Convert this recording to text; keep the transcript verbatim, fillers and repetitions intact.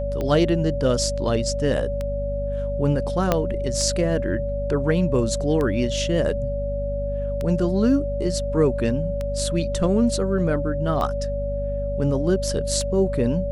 the light in the dust lies dead. When the cloud is scattered, the rainbow's glory is shed. When the lute is broken, sweet tones are remembered not. When the lips have spoken,